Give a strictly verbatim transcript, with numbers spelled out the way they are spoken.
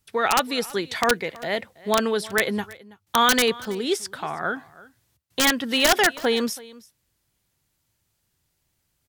were obviously targeted. One was written on a police car, and the other claims